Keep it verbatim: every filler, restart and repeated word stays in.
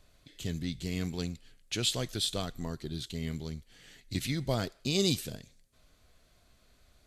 can be gambling, just like the stock market is gambling. If you buy anything